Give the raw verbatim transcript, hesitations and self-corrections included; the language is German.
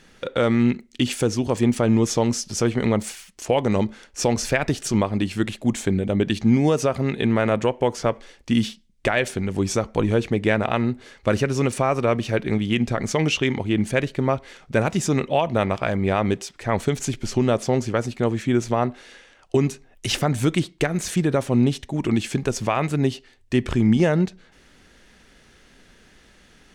Ähm, ich versuche auf jeden Fall nur Songs, das habe ich mir irgendwann f- vorgenommen, Songs fertig zu machen, die ich wirklich gut finde, damit ich nur Sachen in meiner Dropbox habe, die ich geil finde, wo ich sage, boah, die höre ich mir gerne an, weil ich hatte so eine Phase, da habe ich halt irgendwie jeden Tag einen Song geschrieben, auch jeden fertig gemacht und dann hatte ich so einen Ordner nach einem Jahr mit, keine Ahnung, fünfzig bis hundert Songs, ich weiß nicht genau, wie viele es waren und ich fand wirklich ganz viele davon nicht gut und ich finde das wahnsinnig deprimierend,